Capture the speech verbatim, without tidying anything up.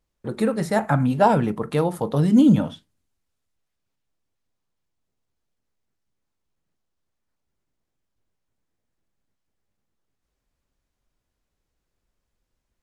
pero quiero que sea amigable porque hago fotos de niños.